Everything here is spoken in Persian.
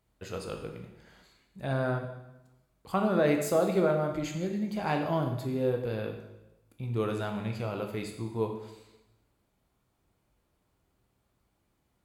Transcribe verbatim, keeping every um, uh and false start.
آزار ببینیم. خانم وحید، سوالی که برای من پیش میاد اینه که الان توی این دوره زمانی که حالا فیسبوک و